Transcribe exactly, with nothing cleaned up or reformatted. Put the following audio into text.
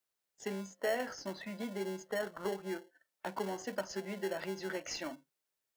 Ces mystères sont suivis des mystères glorieux, à commencer par celui de la résurrection.